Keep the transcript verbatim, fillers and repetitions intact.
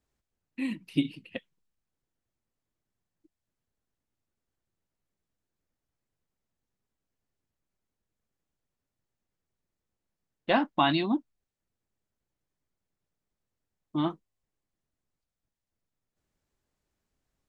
ठीक है। क्या पानियों में? हाँ।